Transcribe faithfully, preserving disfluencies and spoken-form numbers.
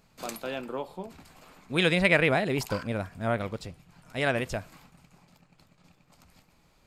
Pantalla en rojo. Uy, lo tienes aquí arriba, eh, le he visto. Mierda, me ha marcado el coche. Ahí a la derecha.